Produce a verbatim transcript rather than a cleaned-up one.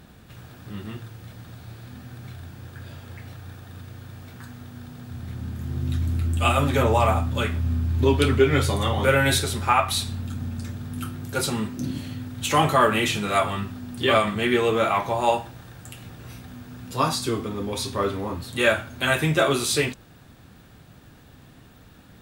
Mm-hmm. Uh, that one's got a lot of, like... A little bit of bitterness on that one. Bitterness, got some hops. Got some strong carbonation to that one. Yeah. Um, maybe a little bit of alcohol. The last two have been the most surprising ones. Yeah, and I think that was the same...